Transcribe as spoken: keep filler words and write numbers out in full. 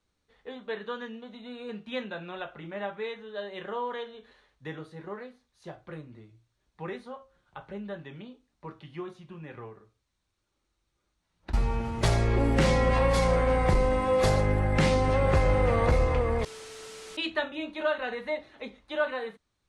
Eh, perdonen, entiendan, ¿no? La primera vez, errores. De los errores se aprende. Por eso, aprendan de mí, porque yo he sido un error. Y también quiero agradecer, eh, quiero agradecer.